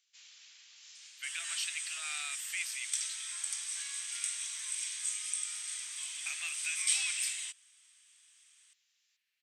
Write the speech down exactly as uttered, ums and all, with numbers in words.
וגם מה שנקרא פיזיות. המרדנות